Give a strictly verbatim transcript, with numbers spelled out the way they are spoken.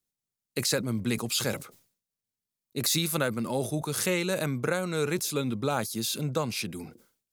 Ik zet mijn blik op scherp. Ik zie vanuit mijn ooghoeken gele en bruine ritselende blaadjes een dansje doen.